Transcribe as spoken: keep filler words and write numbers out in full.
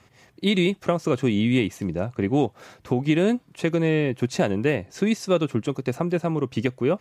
일 위, 프랑스가 조 이 위에 있습니다. 그리고 독일은 최근에 좋지 않은데 스위스와도 졸전 끝에 삼 대 삼으로 비겼고요.